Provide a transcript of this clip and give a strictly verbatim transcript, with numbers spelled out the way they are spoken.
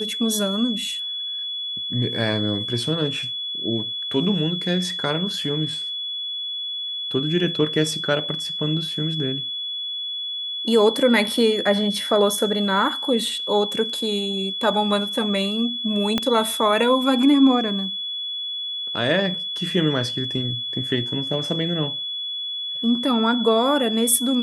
últimos anos. É, meu, impressionante. O, todo mundo quer esse cara nos filmes. Todo diretor quer esse cara participando dos filmes dele. E outro, né, que a gente falou sobre Narcos, outro que tá bombando também muito lá fora é o Wagner Moura, né? Ah, é? Que filme mais que ele tem, tem feito? Eu não tava sabendo, não. Então, agora, nesse domingo.